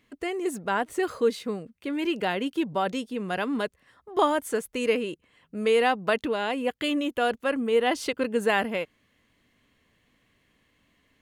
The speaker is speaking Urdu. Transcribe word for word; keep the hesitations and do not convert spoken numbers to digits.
اس بات سے خوش ہوں کہ میری گاڑی کی باڈی کی مرمت بہت سستی رہی۔ میرا بٹوا یقینی طور پر میرا شکر گزار ہے۔